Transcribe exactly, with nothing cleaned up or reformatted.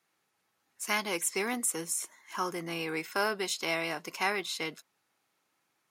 Santa Experiences, held in a refurbished area of the carriage shed.